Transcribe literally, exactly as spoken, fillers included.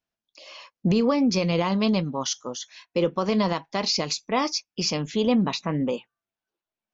Viuen generalment en boscos, però poden adaptar-se als prats i s'enfilen bastant bé.